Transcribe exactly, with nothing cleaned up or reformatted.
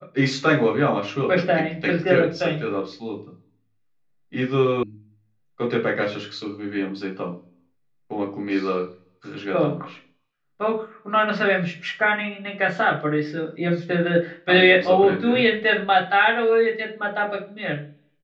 Isso tem o avião, acho eu. Pois Tem, tem, tem que ter, certeza de que tem. certeza absoluta. E de quanto tempo é que achas que sobrevivíamos então? Com a comida que Pouco. resgatamos? Pouco, nós não sabemos pescar nem, nem caçar, por isso íamos ter de. Ah, íamos Ou tu aprender. ias ter de matar ou eu ia ter de matar para comer.